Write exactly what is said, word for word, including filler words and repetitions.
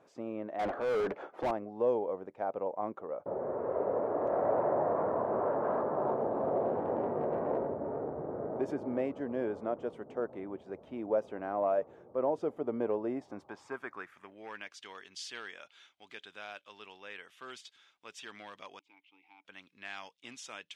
seen and heard flying low over the capital, Ankara. This is major news, not just for Turkey, which is a key Western ally, but also for the Middle East and specifically for the war next door in Syria. We'll get to that a little later. First, let's hear more about what's actually happening now inside